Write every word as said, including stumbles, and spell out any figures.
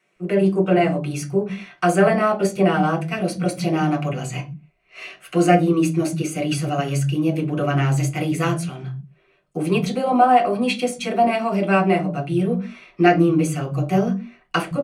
Pilíku plného písku a zelená plstěná látka rozprostřená na podlaze. V pozadí místnosti se rýsovala jeskyně vybudovaná ze starých záclon. Uvnitř bylo malé ohniště z červeného hedvábného papíru, nad ním visel kotel a v kotli